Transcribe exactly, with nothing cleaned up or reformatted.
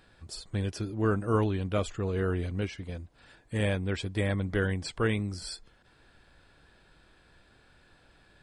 I mean, it's a, we're an early industrial area in Michigan, and there's a dam in Bering Springs.